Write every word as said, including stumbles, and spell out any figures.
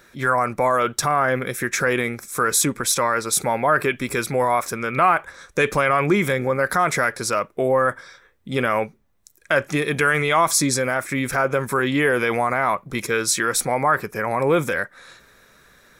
you're on borrowed time if you're trading for a superstar as a small market, because more often than not, they plan on leaving when their contract is up, or, you know, at the during the off season after you've had them for a year, they want out because you're a small market. They don't want to live there.